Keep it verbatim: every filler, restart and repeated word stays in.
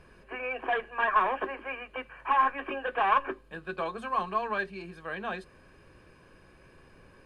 Inside my house. Have you seen the dog? The dog is around, all right. He, he's very nice.